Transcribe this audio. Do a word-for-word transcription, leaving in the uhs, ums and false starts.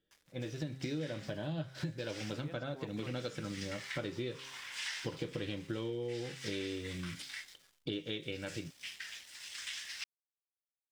En ese sentido de la empanada, de la famosa empanada, tenemos una gastronomía parecida. Porque, por ejemplo, eh, eh, en Argentina